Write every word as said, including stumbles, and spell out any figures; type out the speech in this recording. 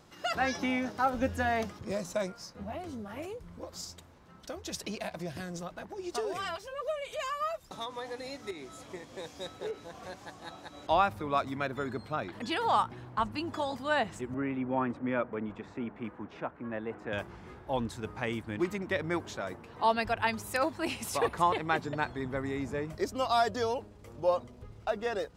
Thank you. Have a good day. Yeah, thanks. Where's mine? What's... Don't just eat out of your hands like that. What are you doing? How am I going to eat this? I feel like you made a very good plate. And do you know what? I've been called worse. It really winds me up when you just see people chucking their litter onto the pavement. We didn't get a milkshake. Oh my God, I'm so pleased. But I can't imagine that being very easy. It's not ideal, but I get it.